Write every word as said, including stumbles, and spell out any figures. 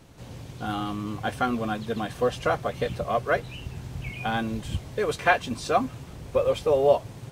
Um, I found when I did my first trap I kept it upright and it was catching some, but there was still a lot.